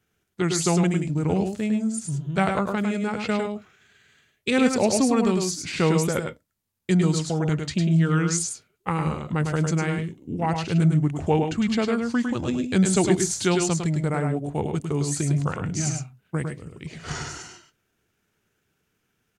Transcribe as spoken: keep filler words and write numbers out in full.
There's so many little things mm-hmm. that are funny in that show. And, and it's, it's also one of those shows that in those formative teen years, uh, my friends and I watched, and then we would quote to each other frequently. And, and so it's still something that I will quote with those same friends yeah, regularly.